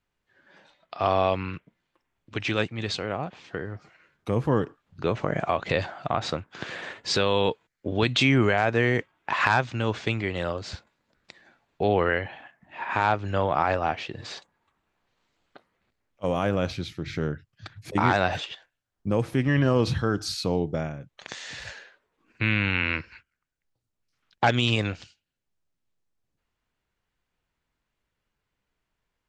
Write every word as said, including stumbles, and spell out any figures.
Um, would you like me to start off or Go for it. go for it? Okay, awesome. So, would you rather have no fingernails or have no eyelashes? Oh, eyelashes for sure. Finger Eyelash. No fingernails hurt so bad. Hmm. I mean,